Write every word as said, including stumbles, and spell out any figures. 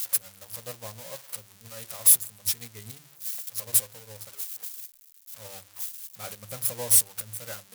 يعني لو خد اربع نقط بدون اي تعثر في الماتشين الجايين خلاص يعتبر هو فرق اه بعد ما كان خلاص هو كان فارق عن